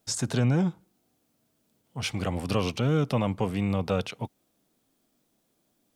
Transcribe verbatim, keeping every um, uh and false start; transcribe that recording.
z cytryny, osiem gramów drożdży, to nam powinno dać